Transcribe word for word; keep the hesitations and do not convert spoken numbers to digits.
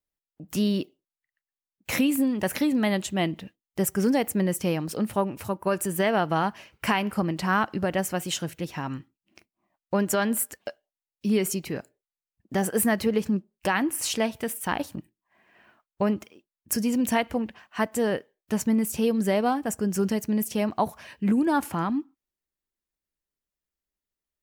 die Krisen, das Krisenmanagement des Gesundheitsministeriums und Frau, Frau Goltze selber war kein Kommentar über das, was sie schriftlich haben. Und sonst, hier ist die Tür. Das ist natürlich ein ganz schlechtes Zeichen. Und zu diesem Zeitpunkt hatte das Ministerium selber, das Gesundheitsministerium, auch Luna Pharm